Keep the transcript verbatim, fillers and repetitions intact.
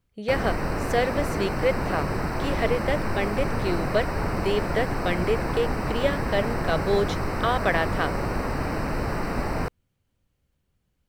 यह, सर्वस्वीकृत था, कि हरिदत्त पंडित के ऊपर, देवदत्त पंडित के क्रिया कर्म का बोझ, आ पड़ा था